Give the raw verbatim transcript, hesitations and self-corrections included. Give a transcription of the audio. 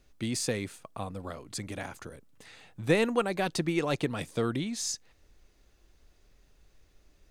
be safe on the roads and get after it. Then when I got to be like in my thirties,